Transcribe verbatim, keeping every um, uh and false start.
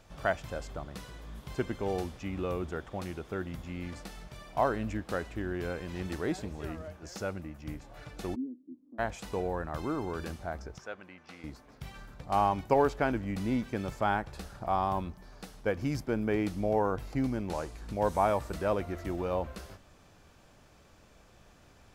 crash test dummy. Typical G loads are twenty to thirty Gs. Our injury criteria in the Indy Racing League is seventy Gs. So we crashed Thor in our rearward impacts at seventy Gs. Um, Thor is kind of unique in the fact um, that he's been made more human-like, more biofidelic, if you will.